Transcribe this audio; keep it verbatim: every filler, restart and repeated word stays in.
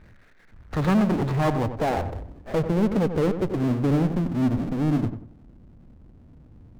تجنب الإجهاد والتعب، حيث يمكن التوقف بالجلوس عند الشعور به.